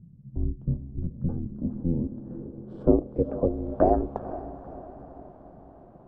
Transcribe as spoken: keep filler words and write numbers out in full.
so it would bend